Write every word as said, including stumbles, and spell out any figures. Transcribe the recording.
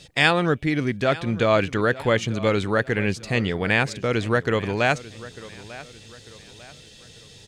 Allen repeatedly ducked and dodged direct questions about his record and his tenure. When asked about his record over the last